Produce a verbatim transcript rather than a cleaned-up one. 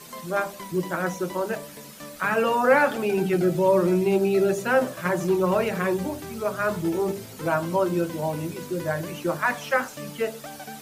و متاسفانه علیرغم اینکه به بار نمیرسن هزینه های هنگفتی رو هم به اون رمال یا دعانویس یا درویش یا هر شخصی که